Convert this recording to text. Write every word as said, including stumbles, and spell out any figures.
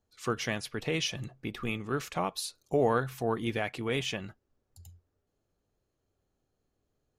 for transportation between rooftops or for evacuation.